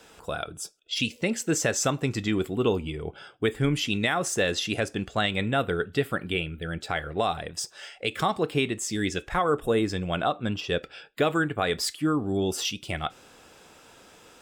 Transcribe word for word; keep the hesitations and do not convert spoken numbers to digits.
clouds. She thinks this has something to do with little Yu, with whom she now says she has been playing another, different game their entire lives. A complicated series of power plays and one-upmanship, governed by obscure rules she cannot...